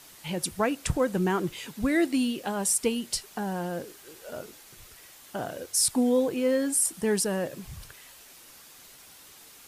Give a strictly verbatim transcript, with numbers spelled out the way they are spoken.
heads right toward the mountain where the uh, state uh, uh, uh, school is. There's a